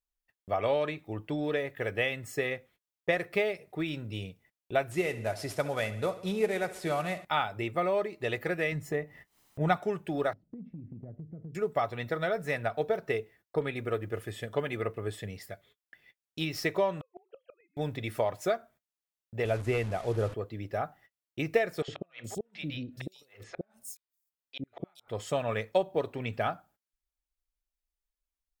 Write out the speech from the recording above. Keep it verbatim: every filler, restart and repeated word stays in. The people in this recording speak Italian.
valori, culture, credenze, perché quindi l'azienda si sta muovendo in relazione a dei valori, delle credenze, una cultura specifica che è stata sviluppata all'interno dell'azienda o per te come libero, di profession- come libero professionista. Il secondo, i punti di forza dell'azienda o della tua attività. Il terzo sono i punti di debolezza. Il quarto sono le opportunità.